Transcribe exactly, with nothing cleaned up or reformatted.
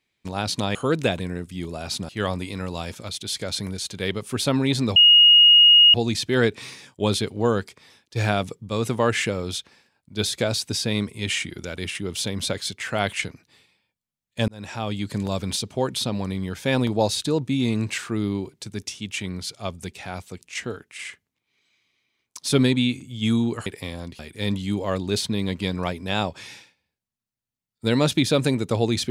Last night, heard that interview last night here on The Inner Life, us discussing this today, but for some reason the Holy Spirit was at work to have both of our shows discuss the same issue, that issue of same-sex attraction, and then how you can love and support someone in your family while still being true to the teachings of the Catholic Church. So maybe you and and you are listening again right now. There must be something that the Holy Spirit